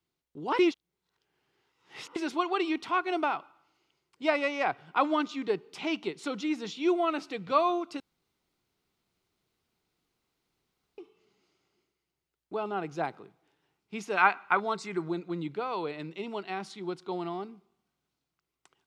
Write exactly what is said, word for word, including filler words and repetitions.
What? Jesus, what, what are you talking about? Yeah, yeah, yeah. I want you to take it. So, Jesus, you want us to go to... Well, not exactly. He said, I, I want you to, when, when you go and anyone asks you what's going on,